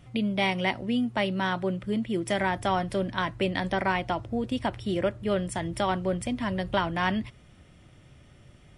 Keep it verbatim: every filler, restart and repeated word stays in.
ดินแดงและวิ่งไปมาบนพื้นผิวจราจรจนอาจเป็นอันตรายต่อผู้ที่ขับขี่รถยนต์สัญจรบนเส้นทางดังกล่าวนั้น